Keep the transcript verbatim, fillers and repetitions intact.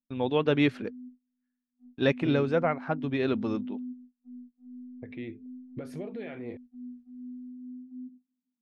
الموضوع ده بيفرق. لكن لو امم زاد عن حده بيقلب ضده. اكيد. بس برضو يعني